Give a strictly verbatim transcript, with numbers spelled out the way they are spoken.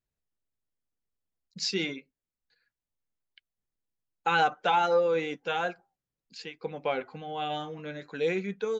Sí, adaptado y tal, sí, como para ver cómo va uno en el colegio y todo.